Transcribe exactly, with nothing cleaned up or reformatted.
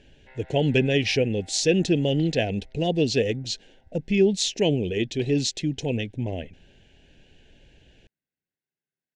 The combination of sentiment and plover's eggs appealed strongly to his Teutonic mind.